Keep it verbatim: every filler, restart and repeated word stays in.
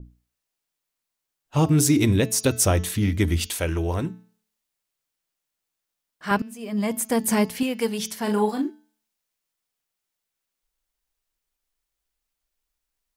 Haben Sie in letzter Zeit viel Gewicht verloren? Haben Sie in letzter Zeit viel Gewicht verloren?